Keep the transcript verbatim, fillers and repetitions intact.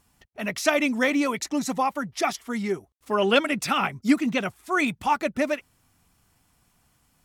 An exciting radio-exclusive offer just for you. For a limited time, you can get a free Pocket Pivot